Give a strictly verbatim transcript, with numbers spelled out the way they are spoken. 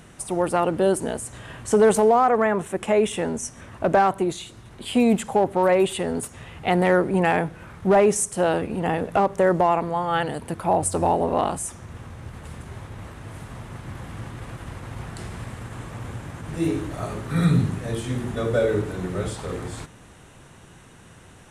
stores out of business. So there's a lot of ramifications about these huge corporations and their, you know, race to, you know, up their bottom line at the cost of all of us. The, um, as you know better than the rest of us,